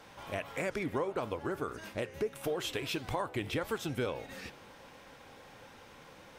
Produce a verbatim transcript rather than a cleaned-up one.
at Abbey Road on the River, at Big Four Station Park in Jeffersonville.